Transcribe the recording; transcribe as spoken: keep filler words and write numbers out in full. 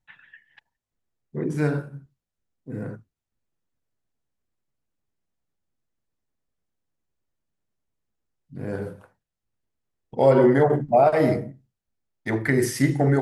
Pois é. É. É. Olha, o meu pai, eu cresci com meu